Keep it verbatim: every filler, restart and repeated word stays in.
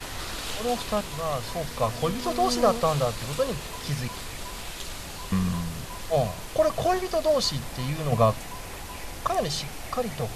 このふたりはそうか恋人同士だったんだってことに気づいて、うん、うん、これ恋人同士っていうのがかなりしっかりと